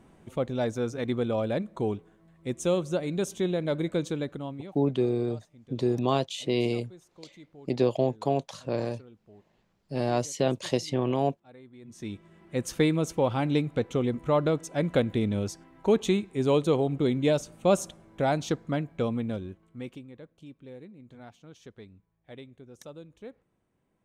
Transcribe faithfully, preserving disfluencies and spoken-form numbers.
fertilizers, edible oil and coal. It serves the industrial and agricultural economy. Beaucoup de, de matchs et, et de rencontres euh, euh, assez impressionnantes. It's famous for handling petroleum products and containers. Kochi is also home to India's first transshipment terminal, making it a key player in international shipping. Heading to the southern tip,